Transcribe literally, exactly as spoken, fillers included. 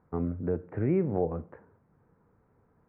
um, the three volt